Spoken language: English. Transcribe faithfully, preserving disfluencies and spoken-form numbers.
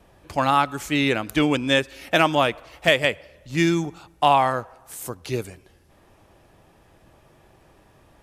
pornography and I'm doing this. And I'm like, hey, hey, you are forgiven.